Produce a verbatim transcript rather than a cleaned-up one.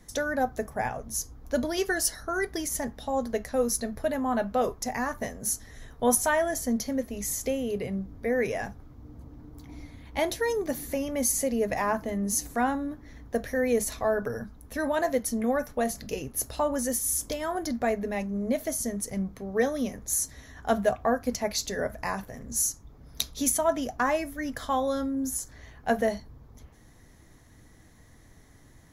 stirred up the crowds. The believers hurriedly sent Paul to the coast and put him on a boat to Athens, while Silas and Timothy stayed in Berea. Entering the famous city of Athens from the Piraeus harbor, through one of its northwest gates, Paul was astounded by the magnificence and brilliance of the architecture of Athens. He saw the ivory columns of the